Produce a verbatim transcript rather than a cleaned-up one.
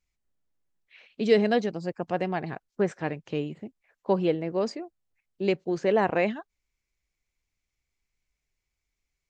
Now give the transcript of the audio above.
Y yo dije, no, yo no soy capaz de manejar. Pues Karen, ¿qué hice? Cogí el negocio, le puse la reja